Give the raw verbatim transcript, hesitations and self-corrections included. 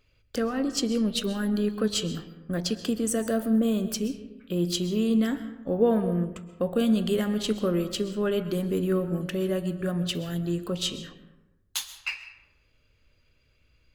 Tewali kiri mu kiwandiiko kino nga kikkiriza gavumenti, ekibiina oba omuntu okwenyigira mu kikolwa ekivvoola eddembe ly'obuntu eriragiddwa mu kiwandiiko kino.